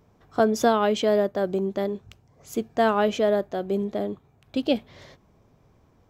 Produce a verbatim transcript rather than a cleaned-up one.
खमसा आशरता बिंतन, सित्ता आशरता बिंतन। ठीक है,